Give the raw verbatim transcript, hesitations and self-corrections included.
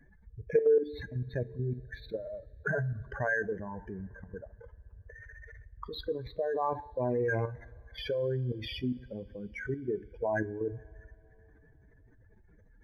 the pillars and techniques uh, prior to it all being covered up. Just going to start off by uh, showing a sheet of uh, treated plywood